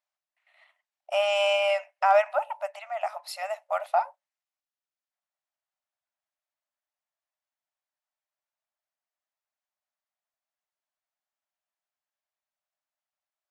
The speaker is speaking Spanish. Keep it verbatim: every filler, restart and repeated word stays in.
Eh, a ver, ¿puedes repetirme las opciones, porfa?